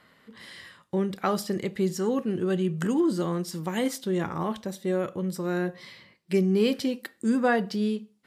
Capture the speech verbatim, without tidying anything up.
Und aus den Episoden über die Blue Zones weißt du ja auch, dass wir unsere Genetik über die